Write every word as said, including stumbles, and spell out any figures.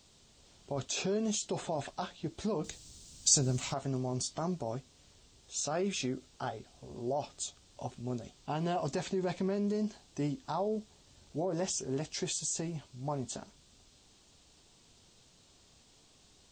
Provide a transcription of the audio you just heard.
By turning stuff off at your plug instead of having them on standby saves you a lot of money. And uh, I'll definitely recommend the Owl wireless electricity monitor.